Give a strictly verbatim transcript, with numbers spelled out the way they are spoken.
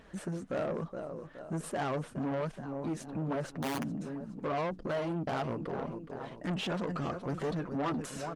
This is though the south, north, east, and west winds were all playing battledore and shuttlecock with it at once.